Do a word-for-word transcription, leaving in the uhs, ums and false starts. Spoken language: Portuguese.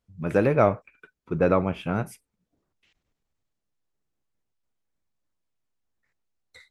Mas é legal. Puder dar uma chance.